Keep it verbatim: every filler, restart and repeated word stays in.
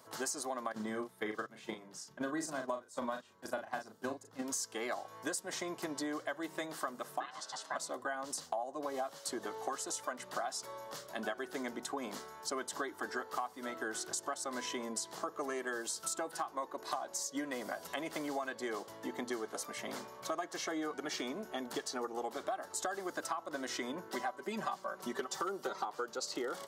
This is one of my new favorite machines, and the reason I love it so much is that it has a built-in scale. This machine can do everything from the finest espresso grounds all the way up to the coarsest French press and everything in between. So it's great for drip coffee makers, espresso machines, percolators, stovetop mocha pots, you name it. Anything you want to do, you can do with this machine. So I'd like to show you the machine and get to know it a little bit better. Starting with the top of the machine, we have the bean hopper. You can turn the hopper just here,